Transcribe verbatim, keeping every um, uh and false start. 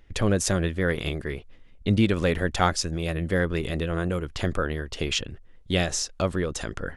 Her tone had sounded very angry. Indeed, of late, her talks with me had invariably ended on a note of temper and irritation. Yes, of real temper.